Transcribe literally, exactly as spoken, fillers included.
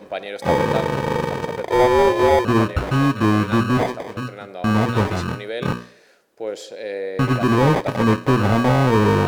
compañero está apuntando, estamos apretando, compañero estamos entrenando a un altísimo nivel, pues eh, ir haciendo rotaciones